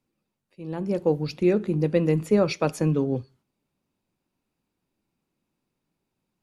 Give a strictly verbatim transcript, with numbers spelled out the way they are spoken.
Finlandiako guztiok independentzia ospatzen dugu.